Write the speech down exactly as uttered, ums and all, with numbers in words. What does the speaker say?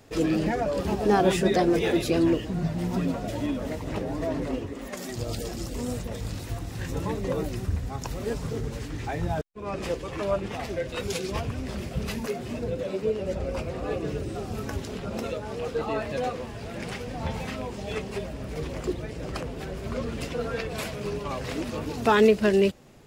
नारा श्रोता मत पूछिए हम लोग। पानी भरने